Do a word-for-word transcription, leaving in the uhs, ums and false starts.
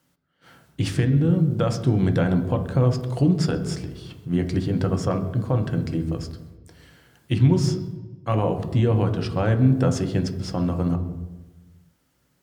Ich finde, dass du mit deinem Podcast grundsätzlich wirklich interessanten Content lieferst. Ich muss aber auch dir heute schreiben, dass ich insbesondere